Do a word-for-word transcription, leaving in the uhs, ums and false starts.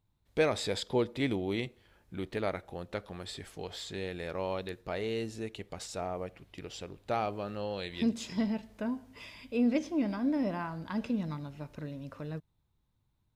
Però se ascolti lui, lui te la racconta come se fosse l'eroe del paese che passava e tutti lo salutavano e via dicendo. Certo. E invece mio nonno era, anche mio nonno aveva problemi con la